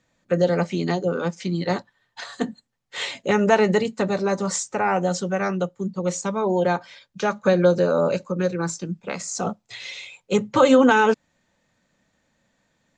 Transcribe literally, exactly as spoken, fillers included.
vedere la fine, dove va a finire, e andare dritta per la tua strada, superando appunto questa paura, già quello te- è come è rimasto impresso. E poi un'altra